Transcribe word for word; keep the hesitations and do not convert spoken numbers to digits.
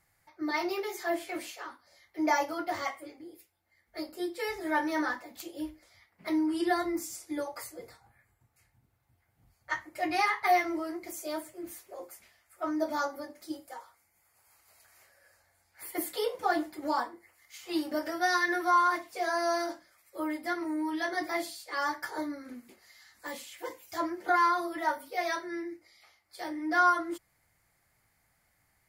My name is Harshav Shah and I go to Hatfield B V. My teacher is Ramya Mataji and we learn sloks with her. Uh, today I am going to say a few sloks from the Bhagavad Gita. fifteen point one Shri Bhagavan Vacha Urdamulamadashakham Ashvatham Prahuravyayam Chandam